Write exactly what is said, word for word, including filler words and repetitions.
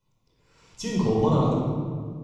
进口博览会。